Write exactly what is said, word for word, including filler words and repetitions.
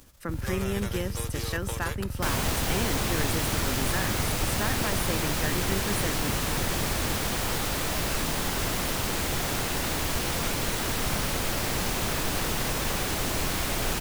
From premium gifts to show-stopping flights and irresistible desserts, start by saving thirty-three percent with